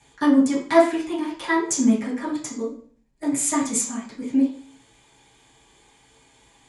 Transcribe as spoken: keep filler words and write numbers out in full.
I will do everything I can to make her comfortable and satisfied with me.